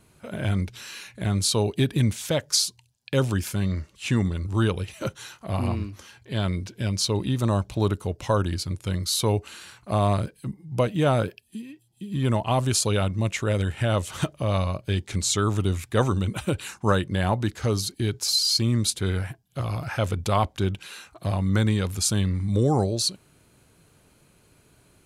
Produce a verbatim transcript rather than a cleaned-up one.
And and so it infects everything human, really. um, mm. And and so even our political parties and things. So, uh, but yeah, you know, obviously I'd much rather have uh, a conservative government right now because it seems to uh, have adopted uh, many of the same morals